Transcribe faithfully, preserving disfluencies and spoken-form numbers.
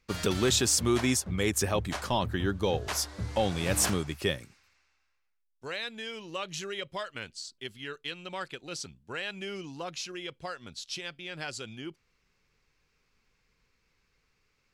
with delicious smoothies made to help you conquer your goals. Only at Smoothie King. Brand new luxury apartments. If you're in the market, listen. Brand new luxury apartments. Champion has a new